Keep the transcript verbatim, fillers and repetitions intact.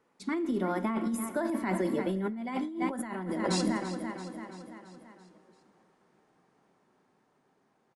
چندی را در ایستگاه فضایی بین‌المللی گذرانده باشید.